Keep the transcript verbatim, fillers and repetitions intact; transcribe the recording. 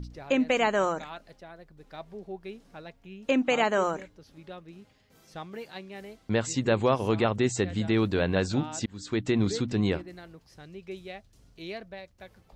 Emperador. Emperador. Merci d'avoir regardé cette vidéo de Anazu. Si vous souhaitez nous soutenir,